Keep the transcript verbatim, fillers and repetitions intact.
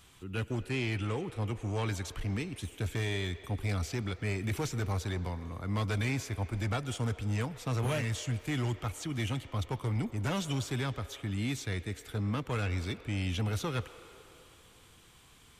D'un côté et de l'autre, on doit pouvoir les exprimer, c'est tout à fait compréhensible, mais des fois, ça dépasse les bornes. Là. À un moment donné, c'est qu'on peut débattre de son opinion sans avoir ouais. à insulter l'autre partie ou des gens qui pensent pas comme nous. Et dans ce dossier-là en particulier, ça a été extrêmement polarisé, puis j'aimerais ça rappeler.